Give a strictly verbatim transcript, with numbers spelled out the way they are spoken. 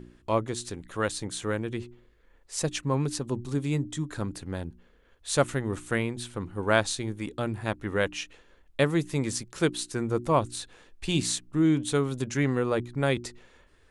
August and caressing serenity. Such moments of oblivion do come to men. Suffering refrains from harassing the unhappy wretch. Everything is eclipsed in the thoughts. Peace broods over the dreamer like night.